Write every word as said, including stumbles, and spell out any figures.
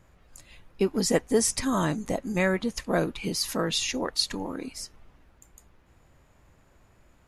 It was at this time that Meredith wrote his first short stories.